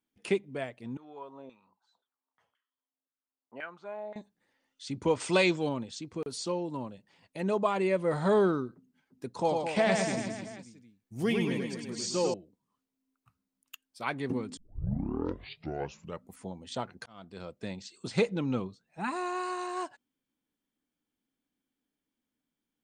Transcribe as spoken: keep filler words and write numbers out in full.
Kickback in New Orleans. You know what I'm saying? She put flavor on it. She put soul on it. And nobody ever heard the Caucasity remix with soul. So I give her a two stars for that performance. Chaka Khan did her thing. She was hitting them notes. Ah.